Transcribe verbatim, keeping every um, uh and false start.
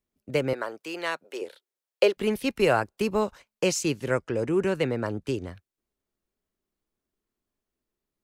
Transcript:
de memantina bir. El principio activo es hidrocloruro de memantina.